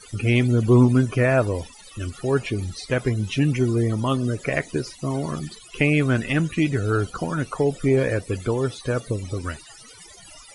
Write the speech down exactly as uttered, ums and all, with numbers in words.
came the boom and cavil, and Fortune, stepping gingerly among the cactus thorns, came and emptied her cornucopia at the doorstep of the ring.